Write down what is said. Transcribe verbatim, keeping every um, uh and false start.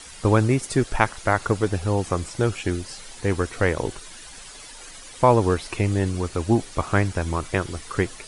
But when these two packed back over the hills on snowshoes, they were trailed. Followers came in with a whoop behind them on Antler Creek.